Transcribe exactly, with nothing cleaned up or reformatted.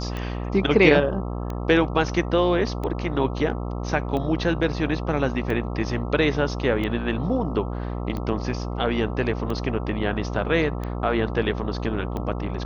Sí, creo. Nokia, pero más que todo es porque Nokia sacó muchas versiones para las diferentes empresas que habían en el mundo. Entonces, habían teléfonos que no tenían esta red, habían teléfonos que no eran compatibles